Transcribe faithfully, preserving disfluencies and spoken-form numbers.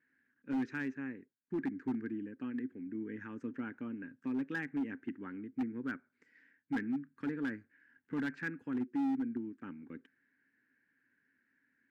เออใช่ๆพูดถึงทุนพอดีเลยตอนนี้ผมดูไอ้ House of Dragon น่ะตอนแรกๆมีแอบผิดหวังนิดนึงเพราะแบบเหมือนเขาเรียกอะไร production quality มันดูต่ำกว่า